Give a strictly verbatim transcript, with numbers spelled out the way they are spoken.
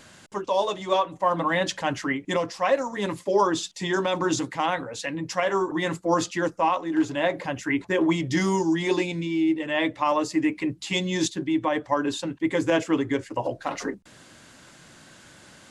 For all of you out in farm and ranch country, you know, try to reinforce to your members of Congress and try to reinforce to your thought leaders in ag country that we do really need an ag policy that continues to be bipartisan, because that's really good for the whole country.